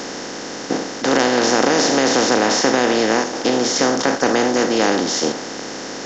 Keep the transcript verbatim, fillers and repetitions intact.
Durant els darrers mesos de la seva vida inicià un tractament de diàlisi.